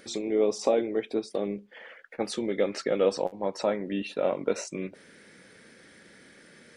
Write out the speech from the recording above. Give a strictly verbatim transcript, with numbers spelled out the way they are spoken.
und mir was zeigen möchtest, dann kannst du mir ganz gerne das auch mal zeigen, wie ich da am besten